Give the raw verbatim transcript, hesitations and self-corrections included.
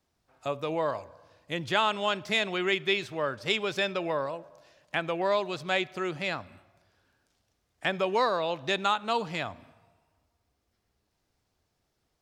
of the world. In John one ten, we read these words, He was in the world, and the world was made through Him, and the world did not know Him.